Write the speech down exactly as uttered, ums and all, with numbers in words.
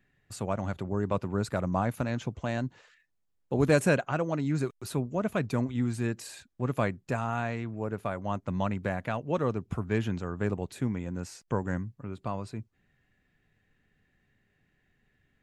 so I don't have to worry about the risk out of my financial plan. But with that said, I don't want to use it. So what if I don't use it? What if I die? What if I want the money back out? What other provisions are available to me in this program or this policy?